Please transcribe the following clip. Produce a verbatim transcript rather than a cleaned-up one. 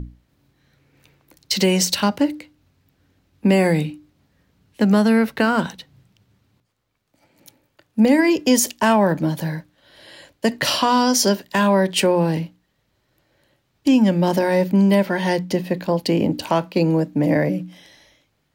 Today's topic, Mary, the Mother of God. Mary is our mother, the cause of our joy. Being a mother, I have never had difficulty in talking with Mary,